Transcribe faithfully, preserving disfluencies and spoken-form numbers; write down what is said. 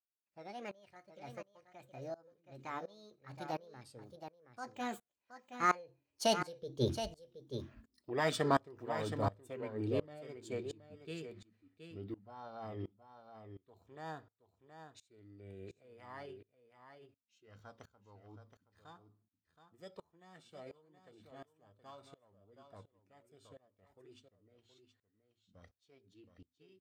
חברים, אני החלטתי לעשות פודקאסט היום, לטעמי עתידני משהו. פודקאסט על צ'אט ג'י פי טי. אולי שמעתם כבר את הצמד מילים האלה, צ'אט ג'י פי טי. מדובר על תוכנה של איי איי, שהיא אחת החברות פיתחה. זו תוכנה שהיום אתה נכנס לאתר שלה, מוריד את האפליקציה שלה, אתה יכול להשתמש בצ'אט ג'י פי טי